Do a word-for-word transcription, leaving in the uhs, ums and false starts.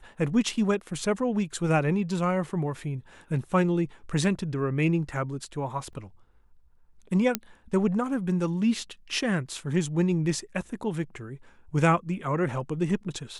at which he went for several weeks without any desire for morphine, and finally presented the remaining tablets to a hospital. And yet there would not have been the least chance for his winning this ethical victory without the outer help of the hypnotist.